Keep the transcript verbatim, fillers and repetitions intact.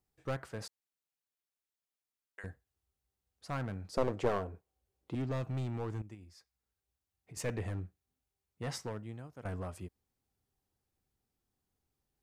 breakfast. Simon, son of John, do you love me more than these? He said to him, Yes, Lord, you know that I love you.